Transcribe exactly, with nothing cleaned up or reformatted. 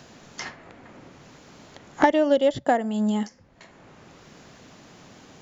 орел и решка армения